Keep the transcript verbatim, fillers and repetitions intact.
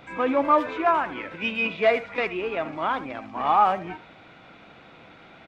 Твое молчание. Приезжай скорее, Маня, Маня.